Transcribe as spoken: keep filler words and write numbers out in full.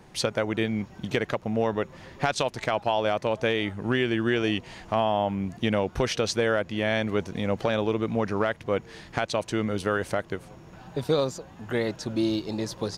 upset that we didn't get a couple more, but hats off to Cal Poly. I thought they really, really, um, you know, pushed us there at the end with, you know, playing a little bit more direct, but hats off to them. It was very effective. It feels great to be in this position.